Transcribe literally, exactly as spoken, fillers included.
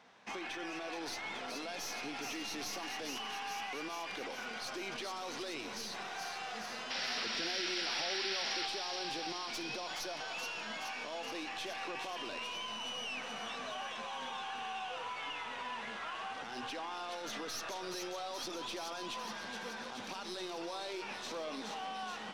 Feature in the medals unless he produces something remarkable. Steve Giles leads. The Canadian holding off the challenge of Martin Doctor of the Czech Republic. And Giles responding well to the challenge and paddling away from